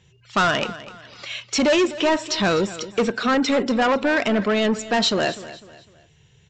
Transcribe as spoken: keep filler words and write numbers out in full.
Fine. Today's guest host is a content developer and a brand specialist.